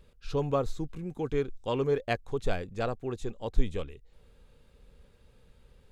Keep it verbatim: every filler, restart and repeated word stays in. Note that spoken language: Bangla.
সোমবার সুপ্রিম কোর্টের কলমের এক খোঁচায় যাঁরা পড়েছেন অথৈ জলে